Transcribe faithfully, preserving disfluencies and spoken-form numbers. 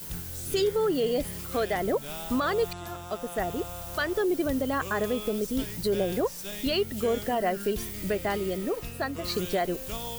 COAS హోదాలో మానెక్ షా ఒకసారి పంతొమ్మిది వందల అరవై తొమ్మిది జూలైలో ఎయిత్ గోర్ఖా రైఫిల్స్ బెటాలియన్ను సందర్శించారు.